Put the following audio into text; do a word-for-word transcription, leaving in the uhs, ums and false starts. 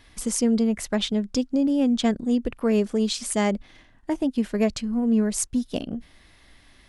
assumed an expression of dignity, and gently but gravely she said, "I think you forget to whom you are speaking."